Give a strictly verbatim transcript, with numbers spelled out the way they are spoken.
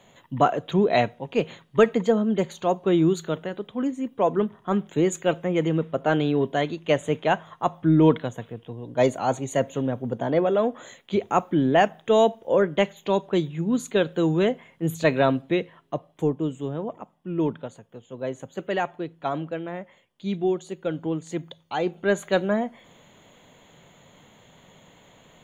Through app, okay. But जब हम desktop का यूज़ करते हैं तो थोड़ी सी प्रॉब्लम हम फेस करते हैं यदि हमें पता नहीं होता है कि कैसे क्या अपलोड कर सकते हैं। तो गाइज आज की इस एपिसोड में आपको बताने वाला हूँ कि आप लैपटॉप और डेस्कटॉप का यूज़ करते हुए इंस्टाग्राम पे अब फोटोज़ जो है वो अपलोड कर सकते हो। सो गाइज सबसे पहले आपको एक काम करना है, कीबोर्ड से कंट्रोल शिफ्ट आई प्रेस करना है।